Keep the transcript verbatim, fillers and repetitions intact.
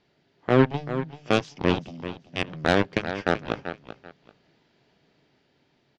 Holding First Lady and American Traveler.